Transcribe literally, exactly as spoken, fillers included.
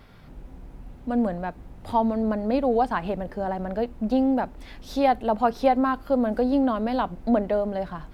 มันเหมือนแบบพอมันมันไม่รู้ว่าสาเหตุมันคืออะไรมันก็ยิ่งแบบเครียดแล้วพอเครียดมากขึ้นมันก็ยิ่งนอนไม่หลับเหมือนเดิมเลยค่ะ